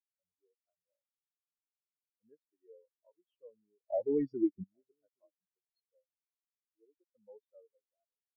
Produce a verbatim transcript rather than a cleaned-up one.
and the real-time world. In this video, I'll be showing you all the ways that we can use a Python to explain, really get the most out of our data,